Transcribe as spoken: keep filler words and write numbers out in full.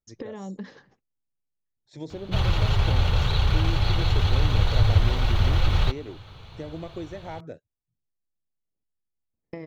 Esperada. Se você não pagar suas contas com o que você ganha trabalhando o mundo inteiro, tem alguma coisa errada.